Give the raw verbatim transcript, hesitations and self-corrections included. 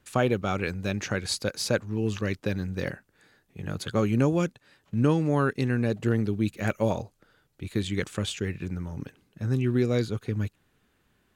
fight about it and then try to st- set rules right then and there. You know, it's like, oh, you know what? No more internet during the week at all, because you get frustrated in the moment. And then you realize, okay, my